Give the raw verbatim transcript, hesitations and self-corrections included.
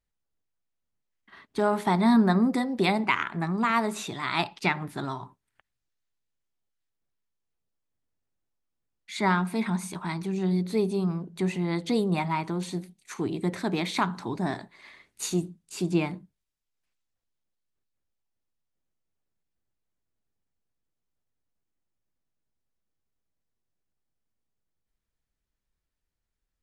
就反正能跟别人打，能拉得起来，这样子喽。是啊，非常喜欢，就是最近就是这一年来都是处于一个特别上头的期期间。